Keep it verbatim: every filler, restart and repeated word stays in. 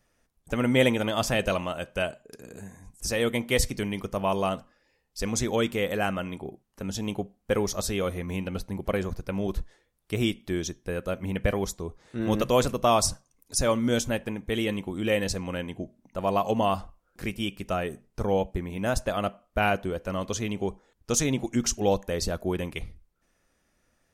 tämmöinen mielenkiintoinen asetelma, että se ei oikein keskity niin kuin tavallaan semmoisiin oikein elämän niin kuin, tämmöisiin niin kuin perusasioihin, mihin tämmöiset niin kuin parisuhteet ja muut kehittyy sitten, tai mihin ne perustuu. Mm. Mutta toisaalta taas se on myös näiden pelien niin kuin yleinen semmoinen niin kuin, tavallaan oma kritiikki tai trooppi, mihin nämä sitten aina päätyy, että ne on tosi, niin kuin, tosi niin kuin yksulotteisia kuitenkin.